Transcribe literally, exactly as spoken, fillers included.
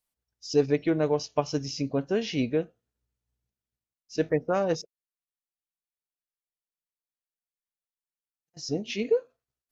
Você vê que o negócio passa de cinquenta gigas. Você pensa, ah, é trezentos gigas?